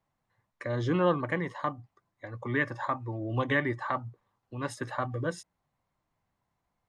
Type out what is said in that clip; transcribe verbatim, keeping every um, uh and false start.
كجنرال مكان يتحب، يعني كلية تتحب ومجال يتحب وناس تتحب بس.